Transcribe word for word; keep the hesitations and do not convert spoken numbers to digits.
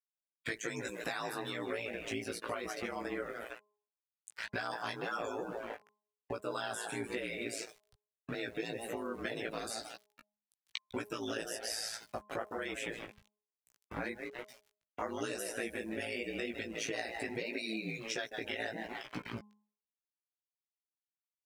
picturing the thousand-year reign of Jesus Christ here on the earth. Now, I know what the last few days may have been for many of us, with the lists of preparation, right? Our lists, they've been made and they've been checked, and maybe checked again.